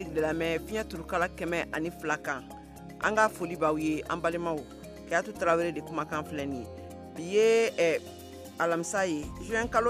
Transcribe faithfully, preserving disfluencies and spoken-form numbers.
de la mer fiɲɛ turukala kɛmɛ ani fila kan an ka foli b'aw ye an balimaw Kayatu Tarawele de kumakan filɛ nin ye bi ye alamisa ye juin kalo